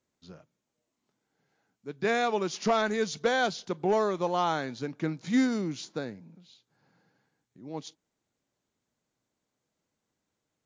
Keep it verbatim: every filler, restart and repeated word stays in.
up. The devil is trying his best to blur the lines and confuse things. He wants